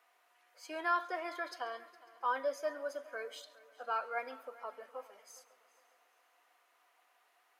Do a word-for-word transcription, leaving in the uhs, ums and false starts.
Soon after his return, Anderson was approached about running for public office.